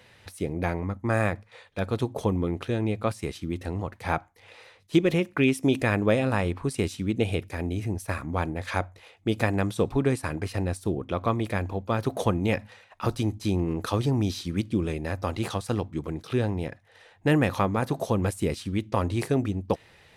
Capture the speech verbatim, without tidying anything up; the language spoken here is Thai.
เสียงดังมากๆแล้วก็ทุกคนบนเครื่องเนี่ยก็เสียชีวิตทั้งหมดครับที่ประเทศกรีซมีการไว้อาลัยผู้เสียชีวิตในเหตุการณ์นี้ถึงสามวันนะครับมีการนำศพผู้โดยสารไปชันสูตรแล้วก็มีการพบว่าทุกคนเนี่ยเอาจริงๆเขายังมีชีวิตอยู่เลยนะตอนที่เขาสลบอยู่บนเครื่องเนี่ยนั่นหมายความว่าทุกคนมาเสียชีวิตตอนที่เครื่องบินตก